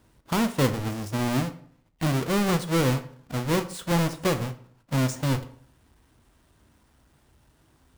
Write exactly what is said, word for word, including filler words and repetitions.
High Feather was his name, and he always wore a red swan's feather on his head.